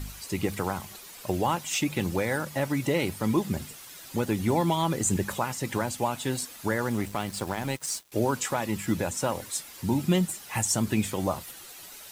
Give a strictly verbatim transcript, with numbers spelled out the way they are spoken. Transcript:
is to gift around. A watch she can wear every day from Movement. Whether your mom is into classic dress watches, rare and refined ceramics, or tried and true bestsellers, Movement has something she'll love.